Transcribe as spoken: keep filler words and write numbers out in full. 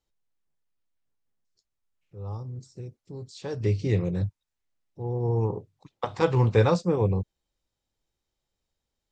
राम सेतु शायद देखी है मैंने। वो कुछ पत्थर ढूंढते हैं ना उसमें वो लोग।